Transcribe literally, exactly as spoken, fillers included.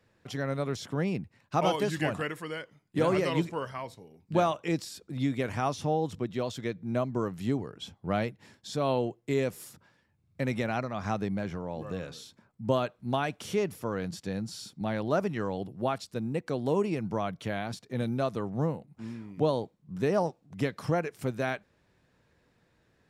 But you got another screen. How about oh, this one? Oh, you get credit for that? Yeah, oh, yeah. I thought it was per household. Well, yeah. it's you get households, but you also get number of viewers, right? So if, and again, I don't know how they measure all right, this, right. but my kid, for instance, my eleven-year-old, watched the Nickelodeon broadcast in another room. Mm. Well, they'll get credit for that